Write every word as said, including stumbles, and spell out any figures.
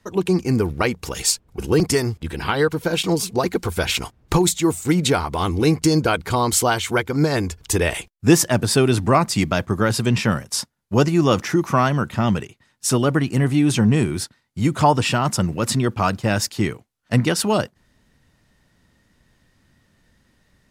Start looking in the right place. With LinkedIn, you can hire professionals like a professional. Post your free job on linkedin dot com slash recommend today. This episode is brought to you by Progressive Insurance. Whether you love true crime or comedy, celebrity interviews or news, you call the shots on what's in your podcast queue. And guess what?